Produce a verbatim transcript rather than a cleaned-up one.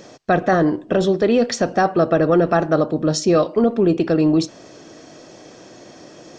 Per tant, resultaria acceptable per a bona part de la població una política lingüística